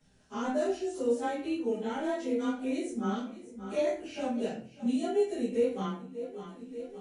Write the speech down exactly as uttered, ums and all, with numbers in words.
આદર્શ સોસાયટી ગોટાળા જેવા કેસમાં કેટ શબ્દ નિયમિત રીતે